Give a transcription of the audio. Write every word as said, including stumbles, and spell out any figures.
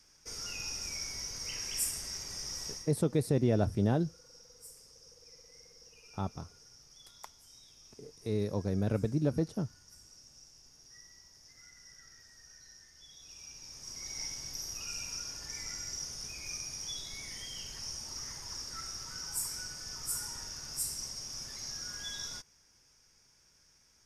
¿Eso qué sería la final? Apa. Eh, ok, ¿me repetís la fecha?